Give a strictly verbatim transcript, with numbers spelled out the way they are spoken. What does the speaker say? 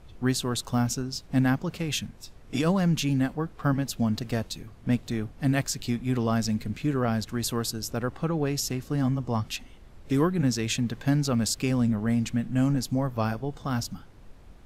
resource classes, and applications. The O M G network permits one to get to, make do, and execute utilizing computerized resources that are put away safely on the blockchain. The organization depends on a scaling arrangement known as more viable plasma.